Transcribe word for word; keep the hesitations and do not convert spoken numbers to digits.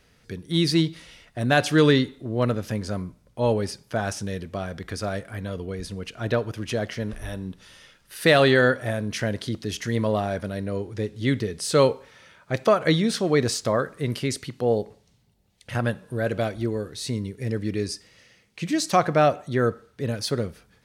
been easy. And that's really one of the things I'm always fascinated by, because I, I know the ways in which I dealt with rejection and failure and trying to keep this dream alive. And I know that you did. So I thought a useful way to start, in case people haven't read about you or seen you interviewed, is could you just talk about your, you know, sort of